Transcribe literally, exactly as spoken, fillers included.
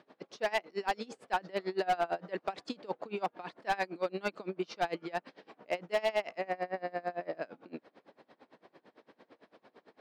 c'è la lista del, del partito a cui io appartengo, Noi con Biceglie, ed è eh,